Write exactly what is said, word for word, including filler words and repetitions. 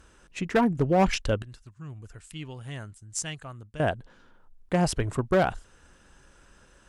She dragged the wash-tub into the room with her feeble hands and sank on the bed, gasping for breath.